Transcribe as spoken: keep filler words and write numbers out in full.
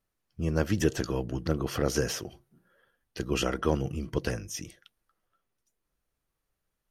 Nienawidzę tego obłudnego frazesu, tego żargonu impotencji.